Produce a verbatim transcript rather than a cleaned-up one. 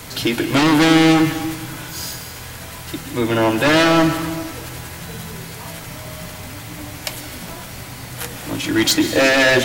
Keep it moving. Keep moving on down. Once you reach the edge,